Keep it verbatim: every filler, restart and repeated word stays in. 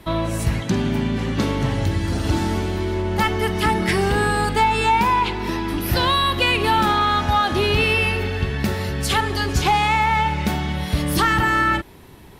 따뜻한 그대의 품속에 영원히 잠든 채 사랑